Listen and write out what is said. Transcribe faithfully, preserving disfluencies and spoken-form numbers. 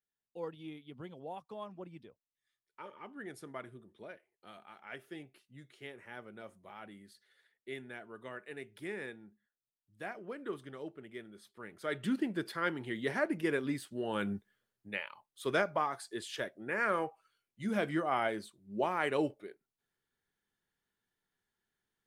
or do you you bring a walk-on? What do you do? I'm bringing somebody who can play. Uh, I think you can't have enough bodies in that regard. And again, that window is going to open again in the spring. So I do think the timing here, you had to get at least one now. So that box is checked. Now you have your eyes wide open